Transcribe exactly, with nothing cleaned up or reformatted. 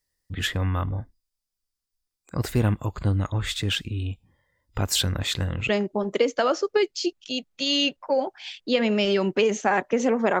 Lubisz ją, mamo? Otwieram okno na oścież i patrzę na ślęża. Lo encontré, estaba súper chiquitico y a mí me dio un pesar que se lo fuera